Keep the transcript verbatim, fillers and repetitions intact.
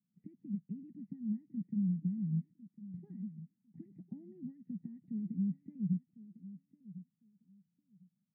fifty to eighty percent less of similar brands. Plus, Quince only works with factories that use safe